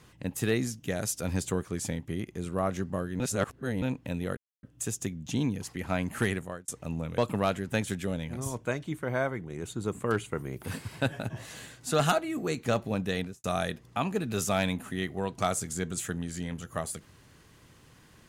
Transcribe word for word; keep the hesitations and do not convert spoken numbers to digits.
And today's guest on Historically Saint Pete is Roger Bargany and the artistic genius behind Creative Arts Unlimited. Welcome, Roger. Thanks for joining us. Oh, thank you for having me. This is a first for me. So how do you wake up one day and decide, I'm going to design and create world-class exhibits for museums across the